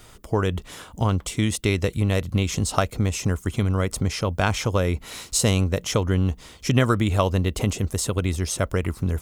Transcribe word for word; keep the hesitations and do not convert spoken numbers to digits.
reported on Tuesday that United Nations High Commissioner for Human Rights Michelle Bachelet saying that children should never be held in detention facilities or separated from their